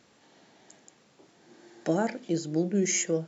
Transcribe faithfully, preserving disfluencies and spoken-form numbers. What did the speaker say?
пар из будущего